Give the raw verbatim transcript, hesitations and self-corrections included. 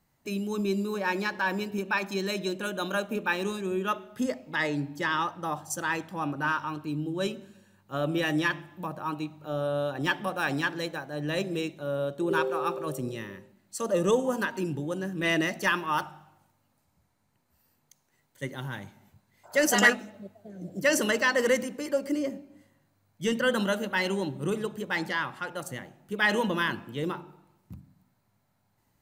Tì mùi miền mùi à nhá tài miền phía bài chia lê dương trâu đầm rơi phía bài rùi rùi rắp phía bài cháo đỏ sài thòm mà đa ông tì mùi miền nhát bọt ông tì nhát bọt ở nhát lấy tại lấy mì tu nạp đó ông đâu sinh nhà số tại rú nạ tìm buồn mẹ nè chăm ọt thích ở hai chẳng sợ mấy chẳng sợ mấy ca được cái tí đôi khi dương trâu đầm rơi phía bài ruộng rùi lúc phía bài cháo hỏi đó sẽ phía bài ruộngประมาณvậy mà